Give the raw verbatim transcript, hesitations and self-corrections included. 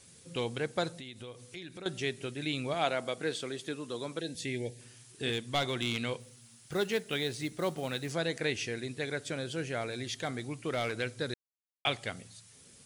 ottobre è partito il progetto di lingua araba presso l'Istituto Comprensivo eh, Bagolino, progetto che si propone di fare crescere l'integrazione sociale e gli scambi culturali del territorio alcamese.